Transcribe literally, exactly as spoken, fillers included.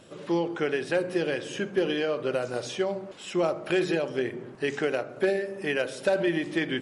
pour que les intérêts supérieurs de la nation soient préservés et que la paix et la stabilité du